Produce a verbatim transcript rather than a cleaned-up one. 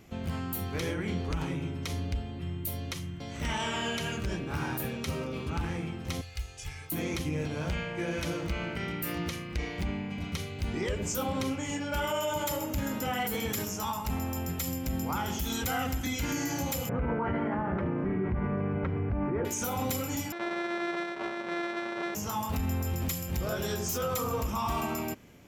very bright. Haven't I the right to make it up, girl? It's only love that is all. Why should I feel the way I feel? It's only song, but it's so hard.